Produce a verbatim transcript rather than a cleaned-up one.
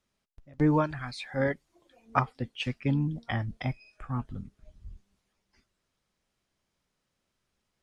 Everyone has heard of the chicken and egg problem.